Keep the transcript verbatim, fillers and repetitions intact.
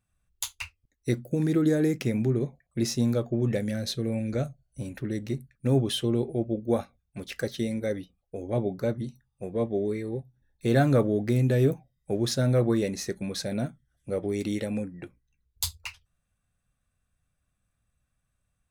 Ekkuumiro lya Lake Embulo lisinga kubudamya nsolo nga entulege n'obusolo obugwa mu kika ky'engabi oba bugabi oba buweewo era nga bw'ogendayo obusanga bweyanise ku musana nga bweriira muddo.